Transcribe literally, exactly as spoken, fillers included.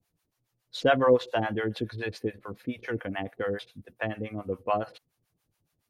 Several standards existed for feature connectors depending on the bus